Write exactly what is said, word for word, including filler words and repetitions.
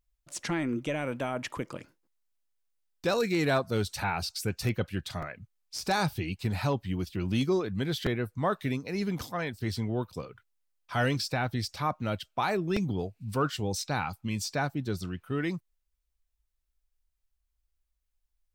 Let's try and get out of Dodge quickly. Delegate out those tasks that take up your time. Staffy can help you with your legal, administrative, marketing, and even client-facing workload. Hiring Staffy's top-notch bilingual virtual staff means Staffy does the recruiting,